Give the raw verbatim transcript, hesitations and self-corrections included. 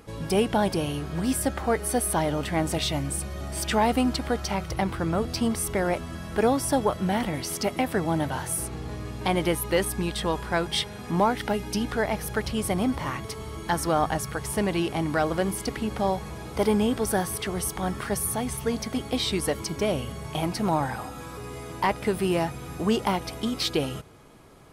Day by day, we support societal transitions, striving to protect and promote team spirit, but also what matters to every one of us. And it is this mutual approach, marked by deeper expertise and impact, as well as proximity and relevance to people, that enables us to respond precisely to the issues of today and tomorrow. At Covea, we act each day